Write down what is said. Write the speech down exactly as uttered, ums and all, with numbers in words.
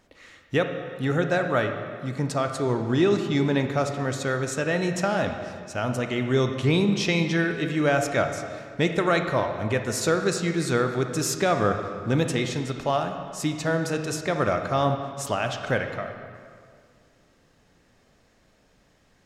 Yep, you heard that right. You can talk to a real human in customer service at any time. Sounds like a real game changer if you ask us. Make the right call and get the service you deserve with Discover. Limitations apply. See terms at discover dot com slash credit card.